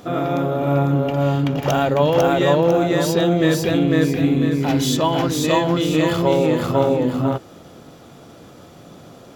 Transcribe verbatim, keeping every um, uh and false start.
برای موسم بی احسان نمیخواهم.